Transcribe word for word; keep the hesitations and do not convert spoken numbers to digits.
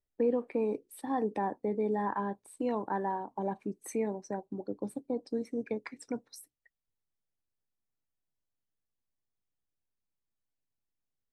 pero que salta desde la acción a la, a la ficción, o sea, como que cosas que tú dices que, que eso no es posible.